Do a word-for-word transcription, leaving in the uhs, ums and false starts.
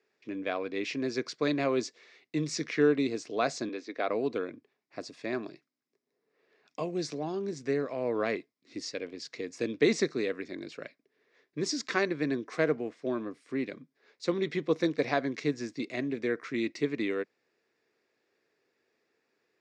And Invalidation has explained how his insecurity has lessened as he got older and has a family. "Oh, as long as they're all right," he said of his kids, "then basically everything is right." And this is kind of an incredible form of freedom. So many people think that having kids is the end of their creativity or